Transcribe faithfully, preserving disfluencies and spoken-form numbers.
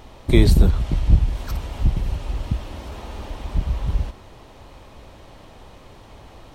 Geste.